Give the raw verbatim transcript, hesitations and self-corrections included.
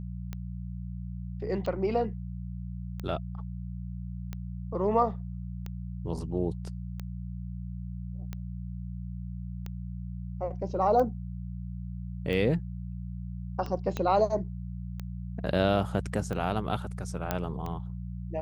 في انتر ميلان. لا. روما. مظبوط. أخذ كأس العالم. ايه. أخذ كأس العالم. اخد كاس العالم اخد كاس العالم اه